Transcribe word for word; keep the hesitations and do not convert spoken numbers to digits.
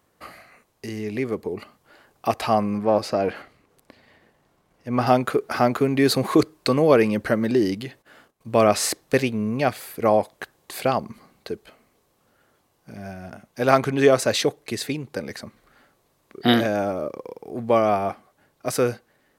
i Liverpool. Att han var så här, ja, men han, han kunde ju som sjuttonåring i Premier League bara springa rakt fram typ. Eh, eller han kunde göra så här tjockisfinten liksom. Mm. Eh, och bara, alltså